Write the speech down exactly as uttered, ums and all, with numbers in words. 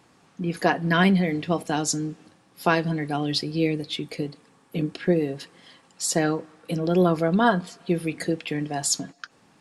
you've got nine hundred twelve thousand five hundred dollars a year that you could improve. So in a little over a month, you've recouped your investment.